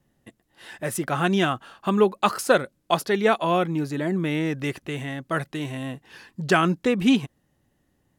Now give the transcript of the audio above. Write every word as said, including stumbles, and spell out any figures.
ऐसी कहानियाँ हम लोग अक्सर ऑस्ट्रेलिया और न्यूजीलैंड में देखते हैं, पढ़ते हैं, जानते भी हैं।